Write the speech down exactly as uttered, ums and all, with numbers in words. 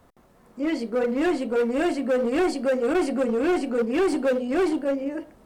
Use gol, use gol, use gol, use gol, use gol, use gol, use gol, use gol, use gol.